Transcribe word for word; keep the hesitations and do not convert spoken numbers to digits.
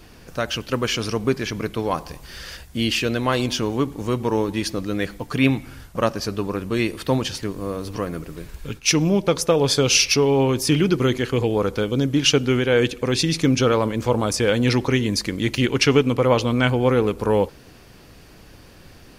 Так, що треба щось зробити, щоб рятувати. І що немає іншого вибору дійсно для них, окрім братися до боротьби, в тому числі збройної боротьби. Чому так сталося, що ці люди, про яких ви говорите, вони більше довіряють російським джерелам інформації, аніж українським, які, очевидно, переважно не говорили про